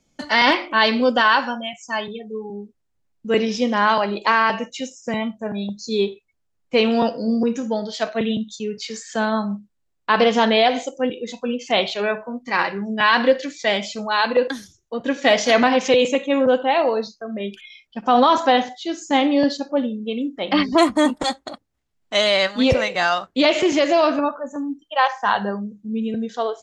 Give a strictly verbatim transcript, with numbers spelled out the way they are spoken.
É, aí mudava, né? Saía do, do original ali. Ah, do Tio Sam também, que tem um, um muito bom do Chapolin, que o Tio Sam abre a janela, o Chapolin, o Chapolin fecha, ou é o contrário. Um abre, outro fecha, um abre, outro fecha. É uma referência que eu uso até hoje também. Que eu falo, nossa, parece o Tio Sam e o Chapolin, ninguém entende. É, E, muito legal. e esses dias eu ouvi uma coisa muito engraçada. Um, um menino me falou